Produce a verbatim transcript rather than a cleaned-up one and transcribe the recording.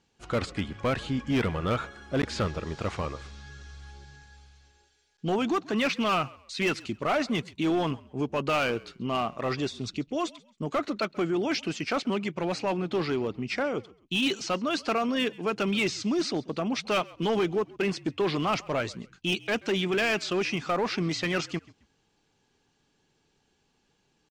в Карской епархии иеромонах Александр Митрофанов. Новый год, конечно, светский праздник, и он выпадает на рождественский пост, но как-то так повелось, что сейчас многие православные тоже его отмечают. И, с одной стороны, в этом есть смысл, потому что Новый год, в принципе, тоже наш праздник. И это является очень хорошим миссионерским